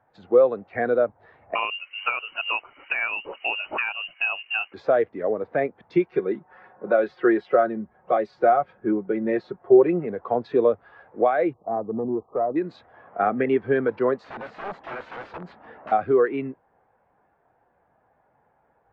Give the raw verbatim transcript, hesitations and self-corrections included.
as well in Canada. To safety. I want to thank particularly those three Australian-based staff who have been there supporting in a consular way uh, the many Australians, uh, many of whom are joint citizens, uh, who are in